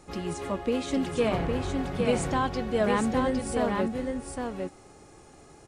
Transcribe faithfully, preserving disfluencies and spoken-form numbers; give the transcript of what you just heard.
for patient care. Patient care. They started their they ambulance, started their service. ambulance service.